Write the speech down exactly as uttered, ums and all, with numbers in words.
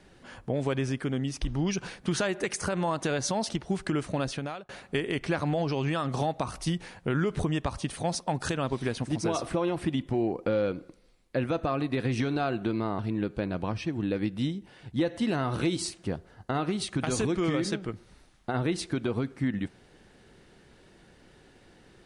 Bon, on voit des économistes qui bougent. Tout ça est extrêmement intéressant, ce qui prouve que le Front National est, est clairement aujourd'hui un grand parti, le premier parti de France ancré dans la population française. Dites-moi, Florian Philippot, euh, elle va parler des régionales demain, Marine Le Pen à Braché, vous l'avez dit. Y a-t-il un risque, un risque de assez recul, peu, assez peu. un risque de recul du